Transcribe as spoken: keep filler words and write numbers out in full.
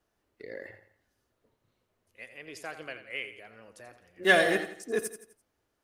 Here. Andy's talking about an egg. I don't know what's happening here. Yeah, it's it's